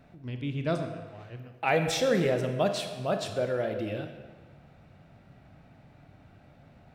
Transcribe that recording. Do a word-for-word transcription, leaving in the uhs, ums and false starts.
maybe he doesn't know why. I'm sure he has a much, much better idea.